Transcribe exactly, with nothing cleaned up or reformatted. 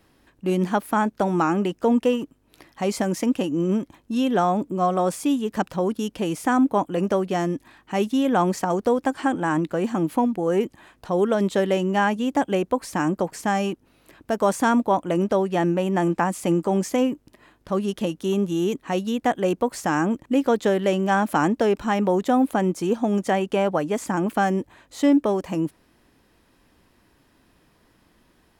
聯合發動猛烈攻擊。喺上星期五，伊朗、俄羅斯以及土耳其三國領導人喺伊朗首都德黑蘭舉行峰會，討論敘利亞伊德利卜省局勢。不過三國領導人未能達成共識。土耳其建議喺伊德利卜省呢個敘利亞反對派武裝分子控制嘅唯一省份宣布停